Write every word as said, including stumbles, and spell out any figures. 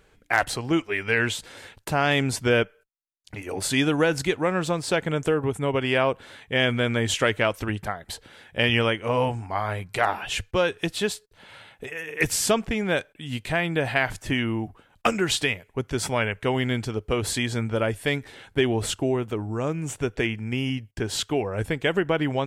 Absolutely. There's times that you'll see the Reds get runners on second and third with nobody out, and then they strike out three times. And you're like, oh my gosh. But it's just, it's something that you kind of have to understand with this lineup going into the postseason, that I think they will score the runs that they need to score. I think everybody wants